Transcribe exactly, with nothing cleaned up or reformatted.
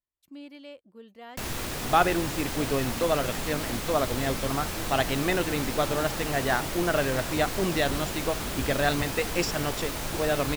Va a haber un circuito en toda la región, en toda la comunidad autónoma, para que en menos de veinticuatro horas tenga ya una radiografía, un diagnóstico y que realmente esa noche pueda dormir